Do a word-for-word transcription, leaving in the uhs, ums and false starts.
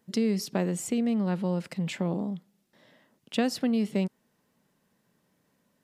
reduced by the seeming level of control. Just when you think